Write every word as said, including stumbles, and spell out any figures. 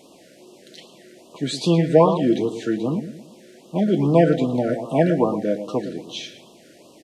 Christine valued her freedom and would never deny anyone that privilege.